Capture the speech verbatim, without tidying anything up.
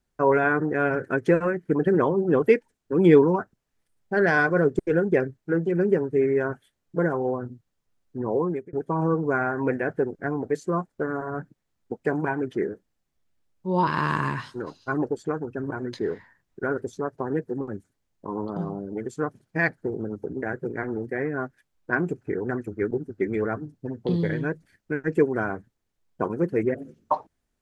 Đầu là ờ, ở chơi thì mình thấy nổ nổ tiếp, nổ nhiều luôn á. Thế là bắt đầu chơi lớn dần, lớn chơi lớn dần thì ờ, bắt đầu nổ những cái mũ to hơn, và mình đã từng ăn một cái slot uh, một trăm ba mươi triệu. Wow. Nổ, ăn một cái slot một trăm ba mươi triệu, đó là cái slot to nhất của mình. Còn ờ, Ồ. những cái slot khác thì mình cũng đã từng ăn những cái uh, tám mươi triệu, năm mươi triệu, bốn mươi triệu, nhiều lắm không không kể Ừ. hết. Nói chung là tổng cái thời gian